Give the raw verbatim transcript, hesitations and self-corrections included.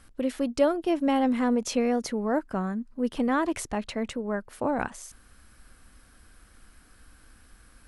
But if we don't give Madame How material to work on, we cannot expect her to work for us.